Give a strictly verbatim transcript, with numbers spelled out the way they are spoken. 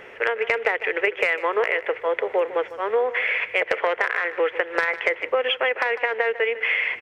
میتونم بگم در جنوب کرمان و ارتفاعات هرمزگان و ارتفاعات البرز مرکزی بارش‌های پراکنده رو داریم.